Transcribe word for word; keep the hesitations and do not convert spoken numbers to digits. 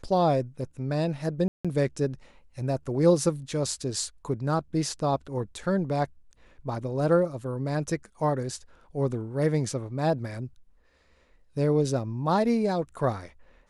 implied that the man had been convicted and that the wheels of justice could not be stopped or turned back by the letter of a romantic artist or the ravings of a madman, there was a mighty outcry,